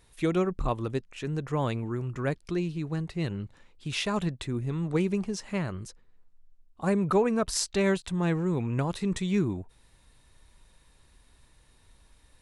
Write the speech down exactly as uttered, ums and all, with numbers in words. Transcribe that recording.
Fyodor Pavlovitch in the drawing-room directly he went in. He shouted to him, waving his hands, "I am going upstairs to my room, not into you."